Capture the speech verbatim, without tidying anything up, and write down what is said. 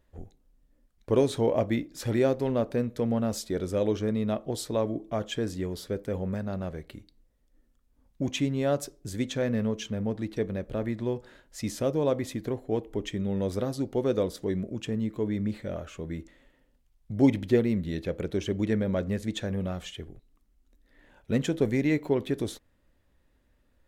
Pros ho, aby zhliadol na tento monastier založený na oslavu a česť jeho svätého mena na veky. Učiniac zvyčajné nočné modlitebné pravidlo, si sadol, aby si trochu odpočinul, no zrazu povedal svojmu učeníkovi Michášovi: Buď bdelým, dieťa, pretože budeme mať nezvyčajnú návštevu. Len čo to vyriekol, tieto